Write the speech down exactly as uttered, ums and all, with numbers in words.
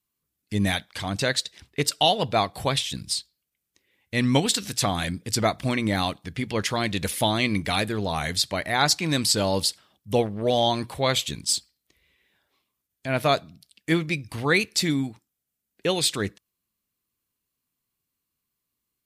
in that context, it's all about questions. And most of the time, it's about pointing out that people are trying to define and guide their lives by asking themselves the wrong questions. And I thought it would be great to illustrate